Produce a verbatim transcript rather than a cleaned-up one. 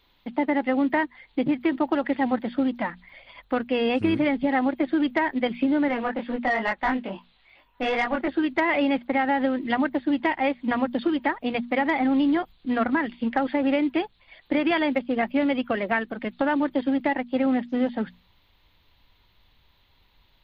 esta tercera pregunta, decirte un poco lo que es la muerte súbita, porque hay que sí. diferenciar la muerte súbita del síndrome de muerte súbita del lactante. Eh, la muerte súbita e inesperada de un, la muerte súbita es una muerte súbita e inesperada en un niño normal, sin causa evidente, previa a la investigación médico-legal, porque toda muerte súbita requiere un estudio exhaustivo.